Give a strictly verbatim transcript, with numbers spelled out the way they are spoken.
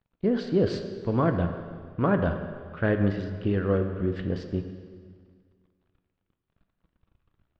Yes, yes, for Marda. Marda, cried Missus Gilroy breathlessly.